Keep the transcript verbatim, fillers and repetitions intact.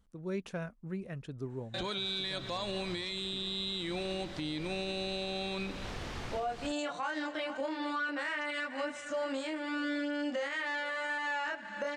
The waiter re-entered the room. وفي خلقكم وما يبث من دابة